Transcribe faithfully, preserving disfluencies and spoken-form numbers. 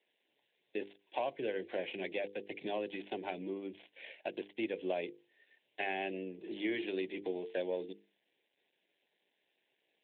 this popular impression, I guess, that technology somehow moves at the speed of light. And usually people will say, well,